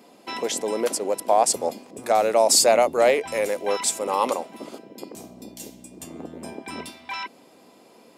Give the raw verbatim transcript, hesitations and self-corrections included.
push the limits of what's possible. Got it all set up right, and it works phenomenal.